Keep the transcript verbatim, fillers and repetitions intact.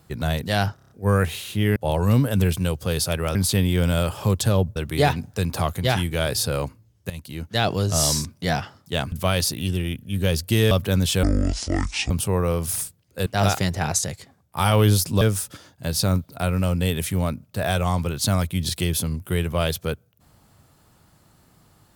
at night. Yeah. We're here ballroom, and there's no place I'd rather than seeing you in a hotel that'd be yeah. than, than talking yeah. to you guys. So thank you. That was, um, yeah. Yeah. Advice that either you guys give up to end the show with like some sort of. It, that was I, fantastic. I always love, it sounds, I don't know, Nate, if you want to add on, but it sounded like you just gave some great advice, but